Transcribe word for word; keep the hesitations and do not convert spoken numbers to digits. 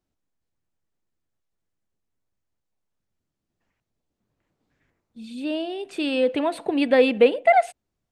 Gente, tem umas comidas aí bem interessantes.